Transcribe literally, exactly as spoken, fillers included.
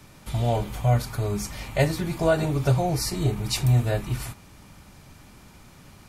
more particles, and it will be colliding with the whole scene, which means that if